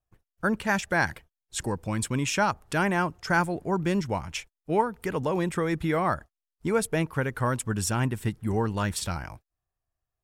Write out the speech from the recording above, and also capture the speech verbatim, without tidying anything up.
Earn cash back, score points when you shop, dine out, travel, or binge watch, or get a low intro A P R. U S Bank credit cards were designed to fit your lifestyle.